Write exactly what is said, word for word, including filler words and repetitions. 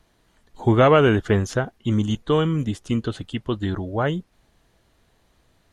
Jugaba de defensa y militó en distintos equipos de Uruguay.